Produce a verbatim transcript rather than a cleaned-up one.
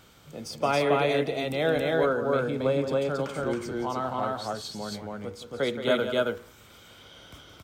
Inspired, Inspired and inerrant word, word, may He lay eternal truths upon our hearts this morning. Let's pray together. together.